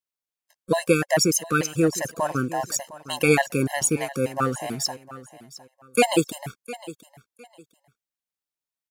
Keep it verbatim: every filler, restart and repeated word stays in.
Vaikea käsissä paisi hiukset korvan taakse, minkä jälkeen hän sinetöi valheensa. En ikinä, en ikinä, en ikinä.